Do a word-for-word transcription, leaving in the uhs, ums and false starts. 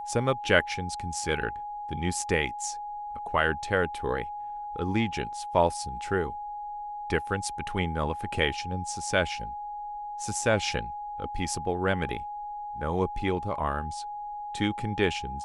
Some objections considered: the new states, acquired territory, allegiance false and true, difference between nullification and secession, secession, a peaceable remedy, no appeal to arms, two conditions